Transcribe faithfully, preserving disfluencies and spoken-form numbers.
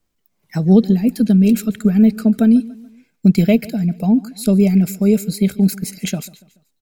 Er wurde Leiter der Milford Granite Company und Direktor einer Bank sowie einer Feuerversicherungsgesellschaft.